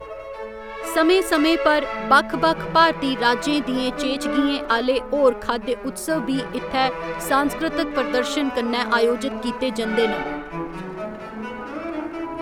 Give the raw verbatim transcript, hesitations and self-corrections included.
समें समें पर बक्ख बक्ख भारती राज्यें दियें चेचगियें आह्‌ले होर खाद्य उत्सव बी इत्थै सांस्कृतक प्रदर्शन कन्नै आयोजत कीते जंदे न।